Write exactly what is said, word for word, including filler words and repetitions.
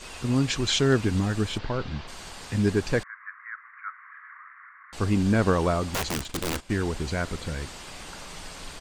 The lunch was served in Margaret's apartment, and the detective for he never allowed business to interfere with his appetite.